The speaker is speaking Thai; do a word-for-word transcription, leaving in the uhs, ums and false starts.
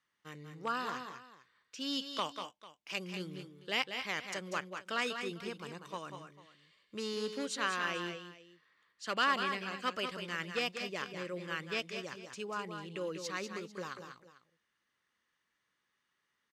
อันว่าที่เกาะแห่งหนึ่งและแถบจังหวัดใกล้กรุงเทพมหานครมีผู้ชายชาวบ้านนี่นะคะเข้าไปทำงานแยกขยะในโรงงานแยกขยะที่ว่านี้โดยใช้มือเปล่า